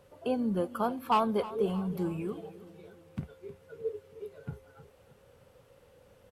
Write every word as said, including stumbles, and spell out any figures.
In the confounded thing, do you?